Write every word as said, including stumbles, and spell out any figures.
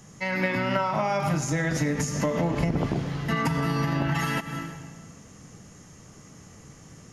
And in the officers had spoken.